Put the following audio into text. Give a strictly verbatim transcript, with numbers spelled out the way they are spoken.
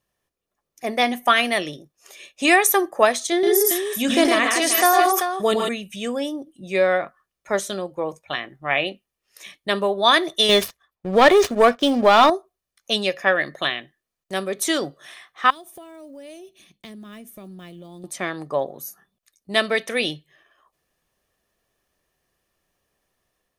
And then finally, here are some questions you, you can, can ask yourself, yourself when reviewing your personal growth plan, right? Number one is, what is working well in your current plan? Number two, how far away am I from my long-term goals? Number three,